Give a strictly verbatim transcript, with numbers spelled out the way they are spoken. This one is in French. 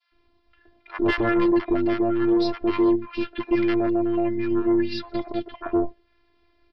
Apparemment, le point d'abandon s'est produit juste au milieu de l'amendement numéro huit cent trente-trois.